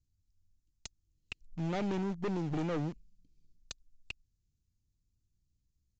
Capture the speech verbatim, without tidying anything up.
Nam menit bening bulinai.